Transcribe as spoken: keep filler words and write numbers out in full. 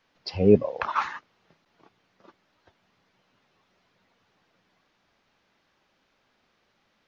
table